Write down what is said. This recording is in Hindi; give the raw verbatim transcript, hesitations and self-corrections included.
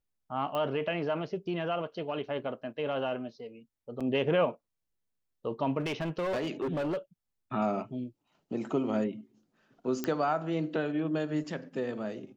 हाँ, और रिटर्न एग्जाम में सिर्फ तीन हजार बच्चे क्वालिफाई करते हैं तेरह हजार में से भी, तो तुम देख रहे हो। तो कंपटीशन तो भाई उस, मतलब। हाँ हम्म। बिल्कुल भाई, उसके बाद भी इंटरव्यू में भी छटते हैं भाई।